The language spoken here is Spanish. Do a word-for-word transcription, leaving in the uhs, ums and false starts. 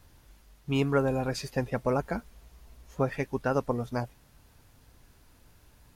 Miembro de la resistencia polaca, fue ejecutado por los nazis.